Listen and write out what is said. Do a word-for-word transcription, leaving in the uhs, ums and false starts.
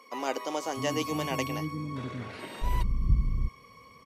അമ്മ അടുത്ത മാസം അഞ്ചാം തീയതിക്ക് മുമ്പ് അടയ്ക്കണേ.